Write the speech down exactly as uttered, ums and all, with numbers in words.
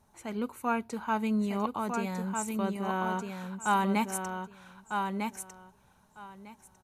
So I look forward to having so your audience having for your the audience uh, next, the, uh, next, uh, next.